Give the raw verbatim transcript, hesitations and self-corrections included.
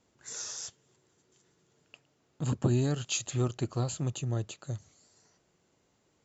впр четвертый класс математика